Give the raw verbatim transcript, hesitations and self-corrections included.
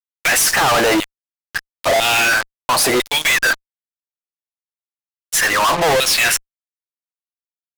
pescar, olha aí, pra conseguir comida. Seria uma boa, assim,